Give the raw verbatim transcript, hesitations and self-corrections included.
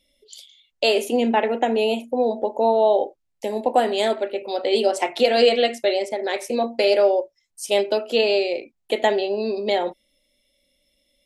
Eh, sin embargo, también es como un poco, tengo un poco de miedo porque como te digo, o sea, quiero vivir la experiencia al máximo, pero siento que, que también me da un